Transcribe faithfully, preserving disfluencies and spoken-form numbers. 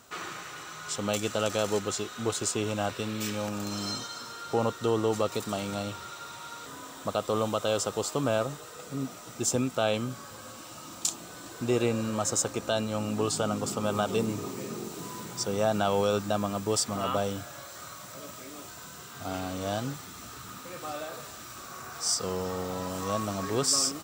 So maigi talaga bubusisihin natin yung punot dulo bakit maingay. Makatulong ba tayo sa customer, at the same time hindi rin masasakitan yung bulsa ng customer natin. So yan, na-weld na mga boss, mga bay. Ayan. So yan mga boss.